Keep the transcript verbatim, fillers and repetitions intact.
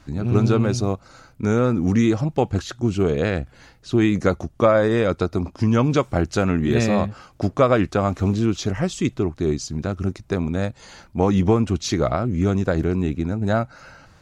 그런 음. 점에서는 우리 헌법 백십구 조에 소위 그러니까 국가의 어떤 균형적 발전을 위해서 네. 국가가 일정한 경제 조치를 할 수 있도록 되어 있습니다. 그렇기 때문에 뭐 이번 조치가 위헌이다 이런 얘기는 그냥